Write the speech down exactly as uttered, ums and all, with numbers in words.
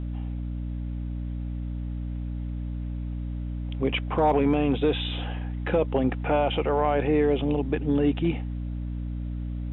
which probably means this coupling capacitor right here is a little bit leaky.